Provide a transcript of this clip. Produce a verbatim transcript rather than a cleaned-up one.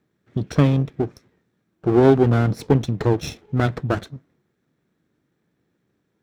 He trained with the world-renowned sprinting coach Mike Button.